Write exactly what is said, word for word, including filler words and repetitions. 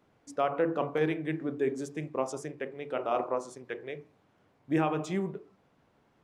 started comparing it with the existing processing technique and our processing technique. We have achieved